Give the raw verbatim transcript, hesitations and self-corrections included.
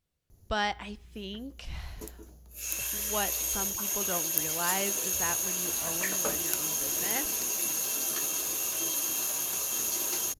But I think what some people don't realize is that when you own and run your own business,